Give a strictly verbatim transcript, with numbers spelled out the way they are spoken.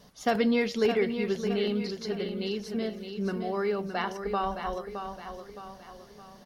Seven years later, Seven years he was later, named to the Naismith Memorial Basketball Hall of Fame.